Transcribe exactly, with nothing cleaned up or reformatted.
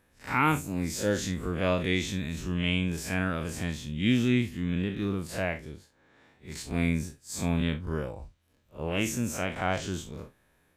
constantly searching for validation and to remain the center of attention, usually through manipulative tactics, explains Sonia Brill, a licensed psychiatrist with